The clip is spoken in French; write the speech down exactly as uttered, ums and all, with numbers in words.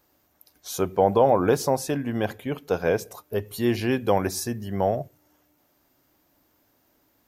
Cependant, l'essentiel du mercure terrestre est piégé dans les sédiments.